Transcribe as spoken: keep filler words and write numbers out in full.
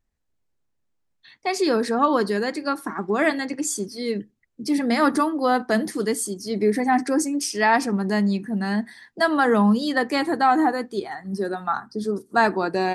但是有时候我觉得这个法国人的这个喜剧，就是没有中国本土的喜剧，比如说像周星驰啊什么的，你可能那么容易的 get 到他的点，你觉得吗？就是外国的